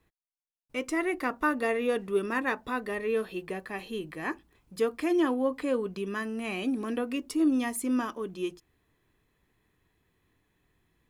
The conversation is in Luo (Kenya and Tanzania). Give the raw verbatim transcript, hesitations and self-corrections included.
E tarik apar gariyo dwe mar apar gariyo higa ka higa, Jo-Kenya wuok e udi mang'eny mondo gitim nyasi ma odiechieng'